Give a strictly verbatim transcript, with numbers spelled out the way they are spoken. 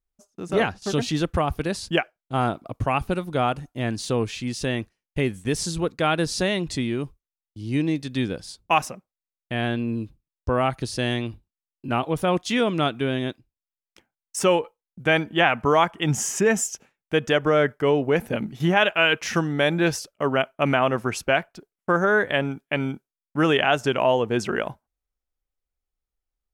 Is that yeah. So she's a prophetess. Yeah. Uh, a prophet of God. And so she's saying, hey, this is what God is saying to you. You need to do this. Awesome. And Barak is saying, not without you, I'm not doing it. So then, yeah, Barak insists that Deborah go with him. He had a tremendous ar- amount of respect for her, and and really as did all of Israel.